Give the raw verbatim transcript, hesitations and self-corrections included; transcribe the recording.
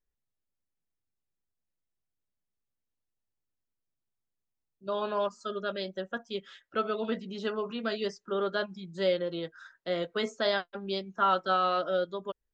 No, no, assolutamente. Infatti, proprio come ti dicevo prima, io esploro tanti generi. Eh, questa è ambientata, eh, dopo